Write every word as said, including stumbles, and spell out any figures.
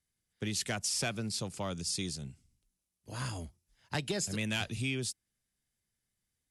But he's got seven so far this season. Wow. I guess. The- I mean, that he was.